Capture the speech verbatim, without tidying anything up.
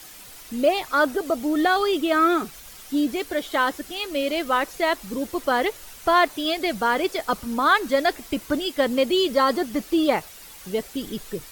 में अग्ग बबूला होई गेआ आं की जे प्रशासकें मेरे व्हाट्सऐप ग्रुप पर भारतियें दे बारे च अपमानजनक टिप्पनी करने दी इजाजत दित्ती ऐ। व्यक्ति इक